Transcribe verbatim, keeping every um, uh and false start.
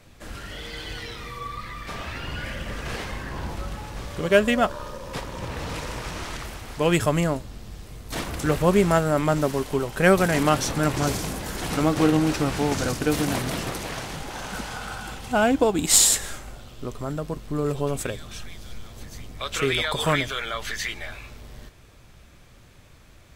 ¡Que me cae encima! Bobby, hijo mío. Los Bobby me mandan por culo. Creo que no hay más, menos mal. No me acuerdo mucho del juego, pero creo que no hay más. ¡Ay, Bobbies! Lo que manda por culo los godofredos. Otro sí, día los cojones. En la oficina.